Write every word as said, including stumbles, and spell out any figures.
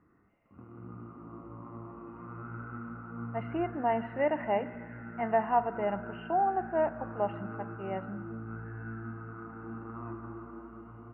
Wy sieten by in swierrichheid en wy hawwe der in persoanlike oplossing foar keazen.